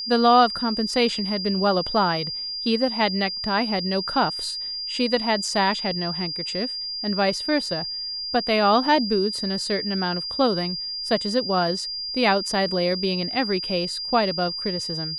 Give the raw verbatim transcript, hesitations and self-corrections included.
The law of compensation had been well applied. He that had necktie had no cuffs, she that had sash had no handkerchief, and vice versa. But they all had boots and a certain amount of clothing, such as it was, the outside layer being in every case quite above criticism.